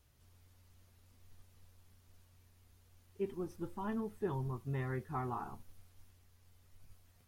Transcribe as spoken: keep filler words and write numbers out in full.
It was the final film of Mary Carlisle.